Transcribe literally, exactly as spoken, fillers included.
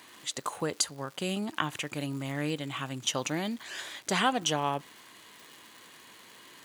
to quit working after getting married and having children, to have a job